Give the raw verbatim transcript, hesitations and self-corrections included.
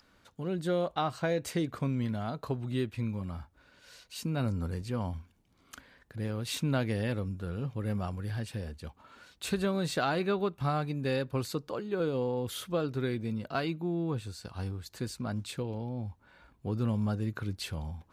오늘 저 아하의 Take On Me나 거북이의 빙고나 신나는 노래죠. 그래요. 신나게 여러분들 올해 마무리 하셔야죠. 최정은 씨, 아이가 곧 방학인데 벌써 떨려요. 수발 들어야 되니 아이고 하셨어요. 아이고 스트레스 많죠. 모든 엄마들이 그렇죠.